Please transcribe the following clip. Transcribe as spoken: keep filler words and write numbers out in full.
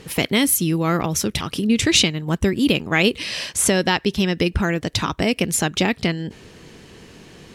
fitness, you are also talking nutrition and what they're eating, right? So that became a big part of the topic and subject. And